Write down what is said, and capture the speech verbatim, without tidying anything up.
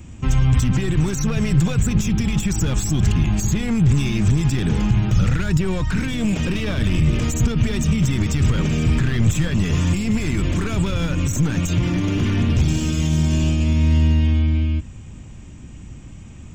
Теперь мы с вами двадцать четыре часа в сутки, семь дней в неделю. Радио Крым Реалии, сто пять и девять эф эм. Крымчане имеют право знать.